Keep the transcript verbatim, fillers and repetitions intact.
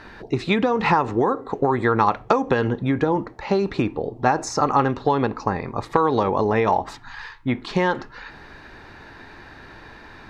If you don't have work or you're not open, you don't pay people. That's an unemployment claim, a furlough, a layoff. You can't